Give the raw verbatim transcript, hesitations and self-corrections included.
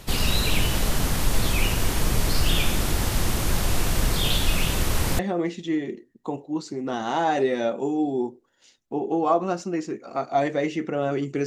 É realmente de concurso na área ou ou ou algo relacionado a isso, a ao invés de ir pra uma empresa